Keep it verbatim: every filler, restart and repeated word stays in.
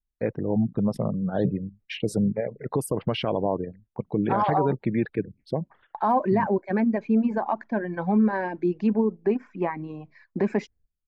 اللي هو ممكن مثلا عادي، مش لازم القصه مش ماشيه على بعض يعني، ممكن كل اه يعني حاجه زي اه الكبير كده، صح؟ اه لا، مم. وكمان ده في ميزة اكتر ان هم بيجيبوا الضيف، يعني ضيف